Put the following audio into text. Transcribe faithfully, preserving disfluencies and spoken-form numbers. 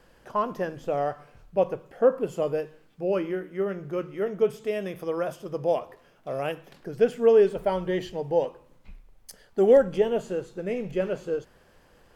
contents are, but the purpose of it, boy, you're you're in good you're in good standing for the rest of the book. All right, because this really is a foundational book. The word Genesis, the name Genesis,